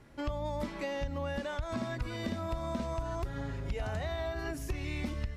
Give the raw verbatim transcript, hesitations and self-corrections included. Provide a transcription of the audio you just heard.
Lo que no era yo, y a él sí